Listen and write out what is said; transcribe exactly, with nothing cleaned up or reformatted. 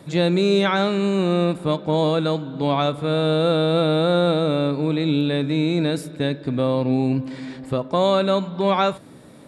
جميعا فقال الضعفاء للذين استكبروا فقال الضعفاء